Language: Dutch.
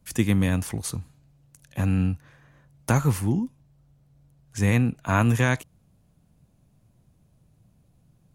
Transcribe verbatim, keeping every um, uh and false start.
tegen mij aan het flossen. En dat gevoel, zijn aanraking,